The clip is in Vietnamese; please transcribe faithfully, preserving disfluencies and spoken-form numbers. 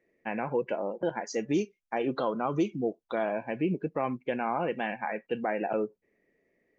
à, nó hỗ trợ, tức là Hải sẽ viết, Hải yêu cầu nó viết một uh, Hải viết một cái prompt cho nó để mà Hải trình bày là ừ